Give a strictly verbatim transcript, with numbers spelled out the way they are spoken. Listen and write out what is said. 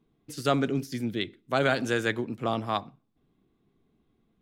zusammen mit uns diesen Weg, weil wir halt einen sehr, sehr guten Plan haben.